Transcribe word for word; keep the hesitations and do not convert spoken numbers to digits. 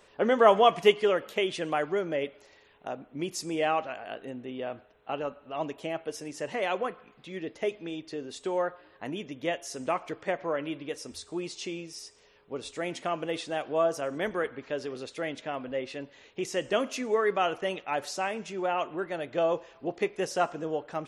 I remember on one particular occasion, my roommate uh, meets me out uh, in the uh, out on the campus, and he said, "Hey, I want you to take me to the store. I need to get some Doctor Pepper. I need to get some squeezed cheese." What a strange combination that was. I remember it because it was a strange combination. He said, "Don't you worry about a thing. I've signed you out. We're going to go. We'll pick this up, and then we'll come